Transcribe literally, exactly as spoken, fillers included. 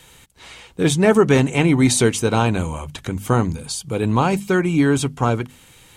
There's never been any research that I know of to confirm this, but in my thirty years of private